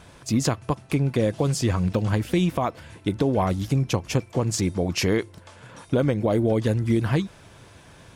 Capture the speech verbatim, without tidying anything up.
指責北京嘅軍事行動係非法，亦都話已經作出軍事部署。兩名維和人員喺